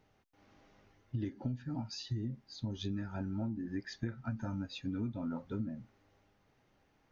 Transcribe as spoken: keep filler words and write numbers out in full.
Les conférenciers sont généralement des experts internationaux dans leur domaine.